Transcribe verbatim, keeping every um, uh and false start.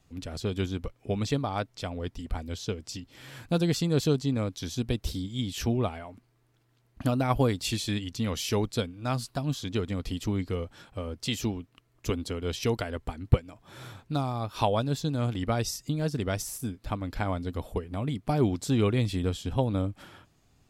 我们假设就是我们先把它讲为底盘的设计。那这个新的设计呢，只是被提议出来哦。那大会其实已经有修正，那当时就已经有提出一个呃技术准则的修改的版本哦。那好玩的是呢，礼拜应该是礼拜四他们开完这个会，然后礼拜五自由练习的时候呢，